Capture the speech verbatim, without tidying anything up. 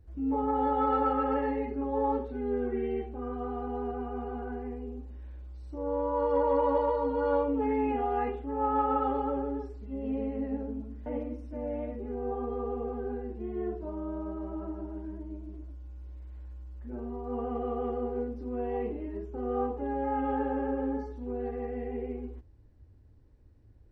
My God to refine, so humbly I trust Him, a Savior divine. God's way is the best way.